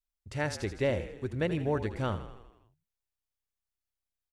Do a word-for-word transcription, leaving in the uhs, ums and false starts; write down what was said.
fantastic day, with many more to come.